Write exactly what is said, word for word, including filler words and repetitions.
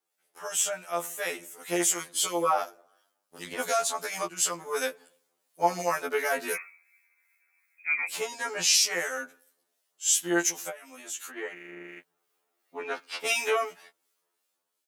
person of faith. Okay, so so uh, when you give God something, he'll do something with it. One more in the big idea. Kingdom is shared, spiritual family is created. When the kingdom